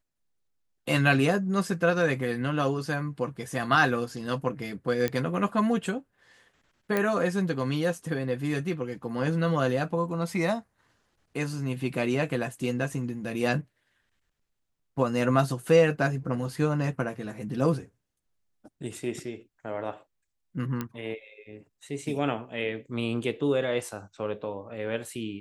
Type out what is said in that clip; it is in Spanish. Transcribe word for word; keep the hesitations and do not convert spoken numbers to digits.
En realidad no se trata de que no lo usen porque sea malo, sino porque puede que no conozcan mucho, pero eso entre comillas te beneficia a ti, porque como es una modalidad poco conocida, eso significaría que las tiendas intentarían poner más ofertas y promociones para que la gente la use. Y sí, sí, la verdad. Ujú. Eh, sí, sí, bueno, eh, mi inquietud era esa, sobre todo, eh, ver si,